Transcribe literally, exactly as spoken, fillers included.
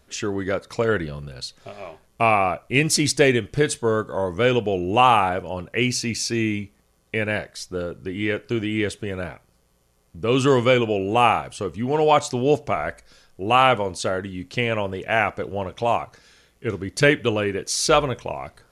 sure we got clarity on this. Uh-oh. Uh, N C State and Pittsburgh are available live on A C C N X the the through the E S P N app. Those are available live. So if you want to watch the Wolfpack live on Saturday, you can on the app at one o'clock. It'll be tape delayed at seven o'clock